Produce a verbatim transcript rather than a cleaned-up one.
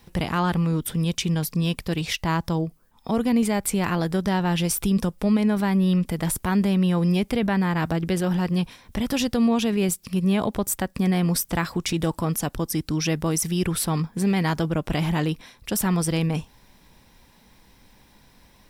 pre alarmujúcu nečinnosť niektorých štátov. Organizácia ale dodáva, že s týmto pomenovaním, teda s pandémiou, netreba narábať bezohľadne, pretože to môže viesť k neopodstatnenému strachu či dokonca pocitu, že boj s vírusom sme na dobro prehrali, čo samozrejme